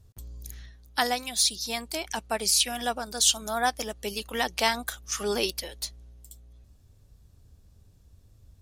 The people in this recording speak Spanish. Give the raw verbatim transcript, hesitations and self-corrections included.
Al año siguiente apareció en la banda sonora de la película Gang Related.